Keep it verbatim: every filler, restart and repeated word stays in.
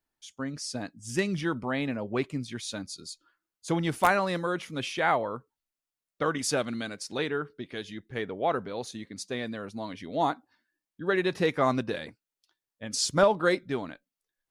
spring scent zings your brain and awakens your senses. So when you finally emerge from the shower thirty-seven minutes later, because you pay the water bill so you can stay in there as long as you want, you're ready to take on the day and smell great doing it.